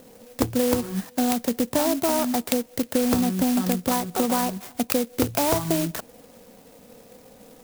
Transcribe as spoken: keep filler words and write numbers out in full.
the blue, or I could be purple, I could be green, or pink, or black, or white, I could be every